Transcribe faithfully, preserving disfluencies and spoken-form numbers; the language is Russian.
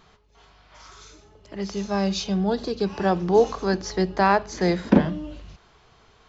развивающие мультики про буквы цвета цифры